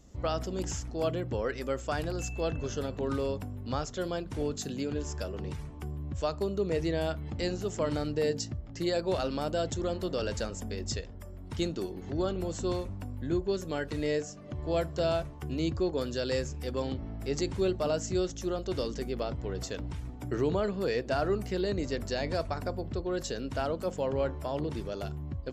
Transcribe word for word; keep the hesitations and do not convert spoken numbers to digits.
প্রাথমিক স্কোয়াডের পর এবার ফাইনাল স্কোয়াড ঘোষণা করল mastermind coach Lionel Scaloni. Facundo Medina, Enzo Fernandez, Thiago Almada চূড়ান্ত দলে চান্স পেয়েছে, কিন্তু Juan মোসো, Lucas Martinez, কোয়ার্তা, Nico Gonzalez এবং এজেকুয়েল পালাসিওস চূড়ান্ত দল থেকে বাদ পড়েছেন। রোমার হয়ে দারুণ খেলে নিজের জায়গা পাকাপোক্ত করেছেন তারকা ফরওয়ার্ড পাওলো দিবালা।